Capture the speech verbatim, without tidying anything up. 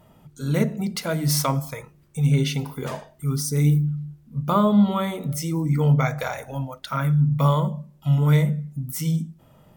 Let me tell you something in Haitian Creole. You will say, ban mwen di ou yon bagay. One more time. Ban mwen di